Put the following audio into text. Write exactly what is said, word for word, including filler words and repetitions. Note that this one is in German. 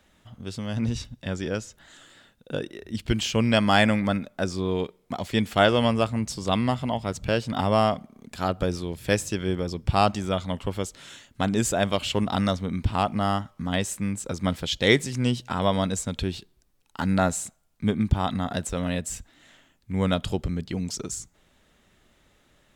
wissen wir ja nicht, er, sie, es. Ich bin schon der Meinung, man, also auf jeden Fall soll man Sachen zusammen machen, auch als Pärchen, aber gerade bei so Festival, bei so Party-Sachen, Oktoberfest, man ist einfach schon anders mit dem Partner meistens, also man verstellt sich nicht, aber man ist natürlich anders mit dem Partner, als wenn man jetzt nur in einer Truppe mit Jungs ist.